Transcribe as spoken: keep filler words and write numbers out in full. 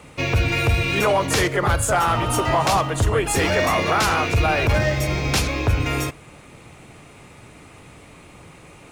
You know I'm taking my time. You took my heart, but you ain't taking my rhymes. Like